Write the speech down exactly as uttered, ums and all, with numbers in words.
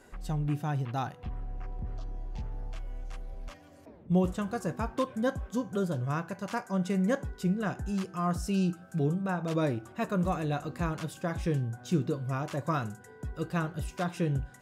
trong DeFi hiện tại. Một trong các giải pháp tốt nhất giúp đơn giản hóa các thao tác on-chain nhất chính là E R C bốn ba ba bảy hay còn gọi là Account Abstraction, trừu tượng hóa tài khoản. Account Abstraction